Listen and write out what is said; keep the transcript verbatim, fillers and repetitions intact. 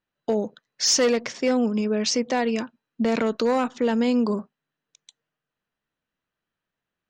o Selección Universitaria derrotó a Flamengo.